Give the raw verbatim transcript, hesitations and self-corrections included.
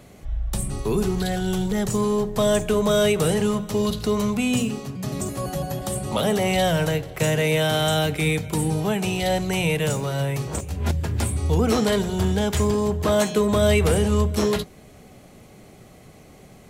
ഒരു നല്ല പൂപ്പാട്ടുമായി വരൂ പൂത്തുമ്പി മലയാളക്കരയാകെ പൂവണിയാൻ നേരമായി ഒരു നല്ല പൂപ്പാട്ടുമായി വരൂ പൂ